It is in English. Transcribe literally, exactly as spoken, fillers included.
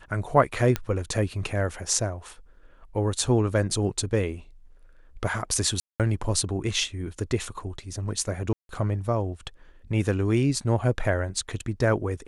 and quite capable of taking care of herself, or at all events ought to be. Perhaps this was the only possible issue of the difficulties in which they had all become involved. Neither Louise nor her parents could be dealt with